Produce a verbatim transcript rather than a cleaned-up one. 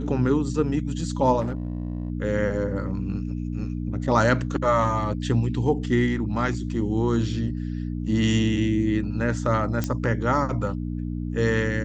com meus amigos de escola, né? É, naquela época tinha muito roqueiro, mais do que hoje, e nessa, nessa pegada.